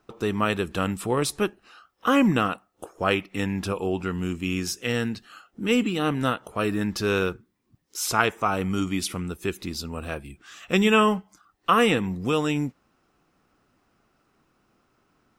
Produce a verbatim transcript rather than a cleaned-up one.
what they might have done for us, but I'm not quite into older movies, and maybe I'm not quite into sci-fi movies from the fifties and what have you. And you know, I am willing